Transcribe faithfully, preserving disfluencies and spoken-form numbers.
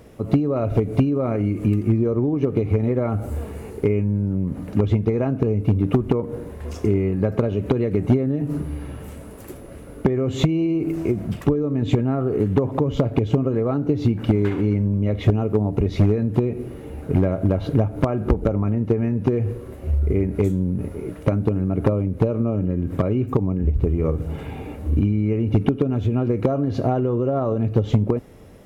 Emotiva, afectiva y, y, y de orgullo que genera en los integrantes de este instituto eh, la trayectoria que tiene, pero sí eh, puedo mencionar eh, dos cosas que son relevantes y que en mi accionar como presidente la, las, las palpo permanentemente en, en, tanto en el mercado interno, en el país como en el exterior. Y el Instituto Nacional de Carnes ha logrado en estos cincuenta